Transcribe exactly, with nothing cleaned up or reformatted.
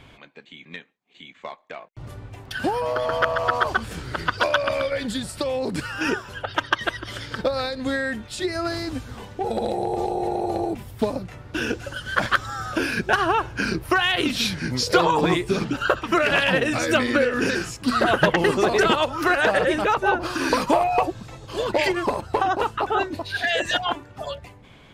That he knew he fucked up. Oh, oh engine stalled. And we're chilling. Oh fuck. Ah, Fresh! Stop! Fresh! Stop it! Risky. Oh, stop, Fresh! No. Oh. Oh.